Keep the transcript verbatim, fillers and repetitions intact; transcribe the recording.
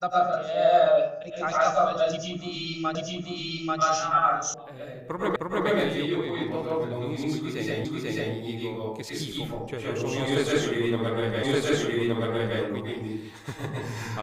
perché ricarica il tipo di immaginario. Il problema, il problema è che io poi dopo quando finisco i disegni, i disegni dico che schifo, cioè sono io stesso che non mi quindi